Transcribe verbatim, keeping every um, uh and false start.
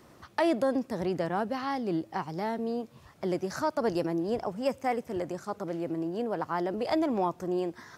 أيضا تغريدة رابعة للإعلامي الذي خاطب اليمنيين، أو هي الثالثة الذي خاطب اليمنيين والعالم، بأن المواطنين